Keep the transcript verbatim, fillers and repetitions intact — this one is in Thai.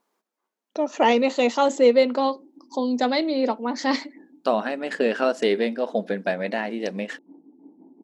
ก็ใครไม่เคยเข้าเซเว่นก็คงจะไม่มีหรอกมั้งคะต่อให้ไม่เคยเข้าเซเว่นก็คงเป็นไปไม่ได้ที่จะไม่